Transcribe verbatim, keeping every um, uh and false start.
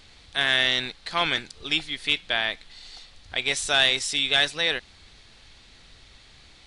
and comment, leave your feedback. I guess I see you guys later.